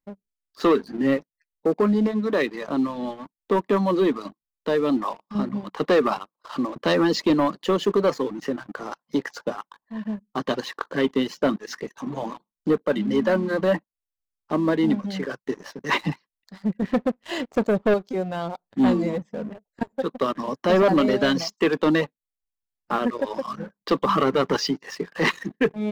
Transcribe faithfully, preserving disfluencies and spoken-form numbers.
そうですね。ここにねんぐらいで、あの、東京も随分台湾の、あの、例えば、あの、台湾式の朝食出すお店なんか、いくつか新しく開店したんですけれども、やっぱり値段がね、あんまりにも違ってですね。ちょっと高級な感じですよね。うん、ちょっとあの、台湾の値段知ってるとね、あの、ちょっと腹立たしいですよね。